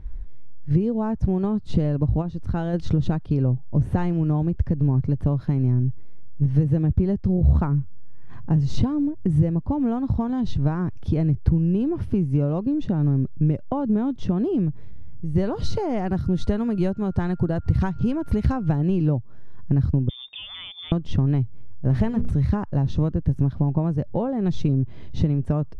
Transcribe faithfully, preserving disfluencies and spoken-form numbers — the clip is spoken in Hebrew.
והיא רואה תמונות של בחורה שצריכה לרדת שלושה קילו, עושה אימונור מתקדמות לצורך העניין, וזה מפיל את רוחה. אז שם זה מקום לא נכון להשוואה, כי הנתונים הפיזיולוגיים שלנו הם מאוד מאוד שונים. זה לא שאנחנו שתינו מגיעות מאותה נקודת פתיחה, היא מצליחה ואני לא. אנחנו מאוד שונה. ולכן את צריכה להשוות את עצמך במקום הזה, או לנשים שנמצאות